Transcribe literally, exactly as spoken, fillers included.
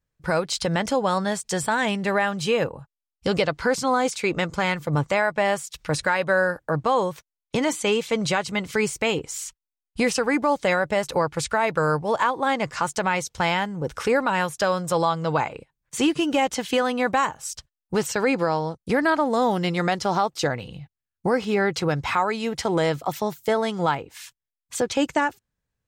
approach to mental wellness designed around you. You'll get a personalized treatment plan from a therapist, prescriber, or both in a safe and judgment-free space. Your Cerebral therapist or prescriber will outline a customized plan with clear milestones along the way, so you can get to feeling your best. With Cerebral, you're not alone in your mental health journey. We're here to empower you to live a fulfilling life. So take that